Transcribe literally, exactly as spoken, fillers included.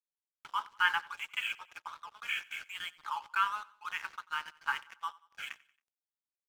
Trotz seiner politisch und ökonomisch schwierigen Aufgabe wurde er von seiner Zeit immer beschäftigt.